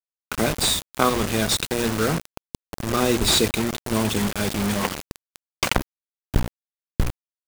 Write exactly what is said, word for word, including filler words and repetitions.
Democrats, Parliament House, Canberra, May the second, nineteen eighty-nine.